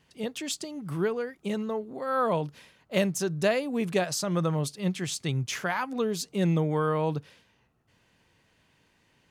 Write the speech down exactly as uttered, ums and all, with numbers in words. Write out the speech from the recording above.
interesting griller in the world. And today we've got some of the most interesting travelers in the world.